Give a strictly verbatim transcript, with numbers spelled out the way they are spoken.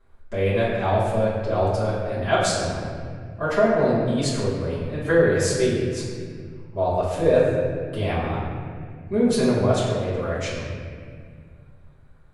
Beta, alpha, delta, and epsilon are traveling eastwardly at various speeds, while the fifth, gamma, moves in a westerly direction.